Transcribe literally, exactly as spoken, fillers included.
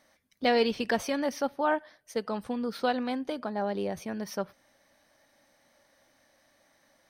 La verificación de software se confunde usualmente con la validación de software.